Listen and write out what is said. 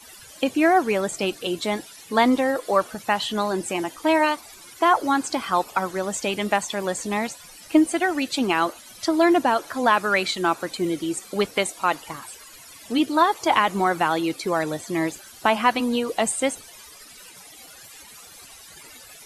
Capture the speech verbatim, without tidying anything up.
If you're a real estate agent, lender, or professional in Santa Clara that wants to help our real estate investor listeners, consider reaching out to learn about collaboration opportunities with this podcast. We'd love to add more value to our listeners by having you assist